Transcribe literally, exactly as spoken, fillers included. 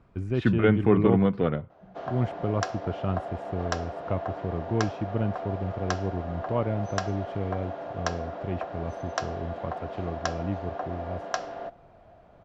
zece și Brentford următoarea. unsprezece la sută șanse să scape fără gol și Brentford într-adevăr următoarea în tabelul celălalt, treisprezece la sută în fața celor de la Liverpool.